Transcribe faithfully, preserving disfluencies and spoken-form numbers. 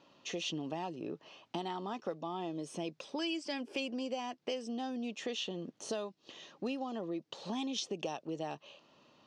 nutritional value, and our microbiome is saying, please don't feed me that, there's no nutrition. So we want to replenish the gut with our